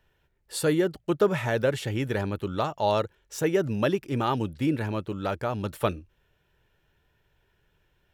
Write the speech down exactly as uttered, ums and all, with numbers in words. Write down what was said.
سید قطب حیدر شہیدؒ اور سید ملک امام الدینؒ کا مدفن